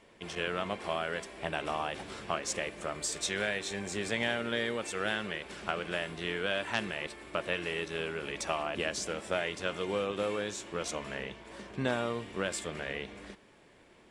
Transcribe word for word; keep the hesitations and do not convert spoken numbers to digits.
Danger, I'm a pirate, and I lied. I escaped from situations using only what's around me. I would lend you a handmate, but they're literally tied. Yes, the fate of the world always rests on me. No rest for me.